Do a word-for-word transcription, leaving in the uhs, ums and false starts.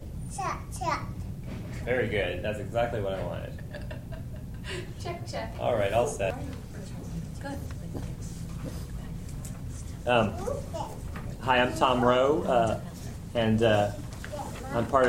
Check, check. Very good. That's exactly what I wanted. Check, check. All right, all set. Good. Um, hi, I'm Tom Rowe, uh, and uh, I'm part of